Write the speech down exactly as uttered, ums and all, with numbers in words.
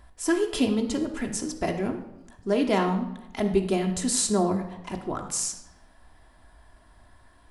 So he came into the prince's bedroom, lay down, and began to snore at once.